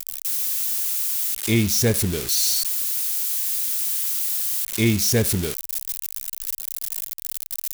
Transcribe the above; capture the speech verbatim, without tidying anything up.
Acephalus. Acephalus.